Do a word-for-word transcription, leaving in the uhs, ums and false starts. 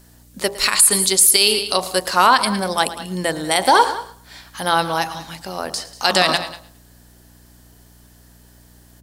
the passenger seat of the car in the like in the leather, and I'm like, oh my God, I don't know.